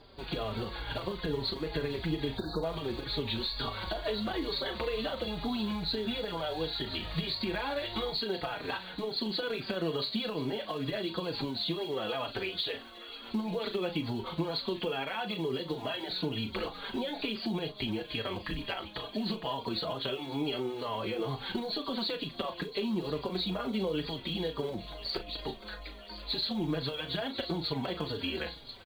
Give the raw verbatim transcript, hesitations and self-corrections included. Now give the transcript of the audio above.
Chiaro, a volte non so mettere le pile del telecomando nel verso giusto e sbaglio sempre il lato in cui inserire una U S B. Di stirare non se ne parla, non so usare il ferro da stiro né ho idea di come funzioni una lavatrice. Non guardo la tivù, non ascolto la radio e non leggo mai nessun libro. Neanche i fumetti mi attirano più di tanto. Uso poco i social, mi annoiano. Non so cosa sia TikTok e ignoro come si mandino le fotine con Facebook. Se sono in mezzo alla gente non so mai cosa dire.